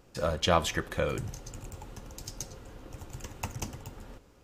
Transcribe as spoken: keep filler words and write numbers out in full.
uh, JavaScript code.